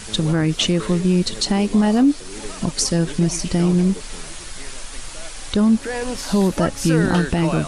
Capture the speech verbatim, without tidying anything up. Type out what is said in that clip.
"What a very cheerful view to take, madam," observed Mister Damon. "Don't hold that view, I beg of